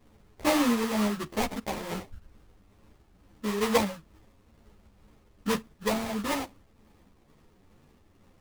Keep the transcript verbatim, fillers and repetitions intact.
ถ้ามียังหยุดได้ตั้งแต่เลยหรือยังหยุดยาวด้วย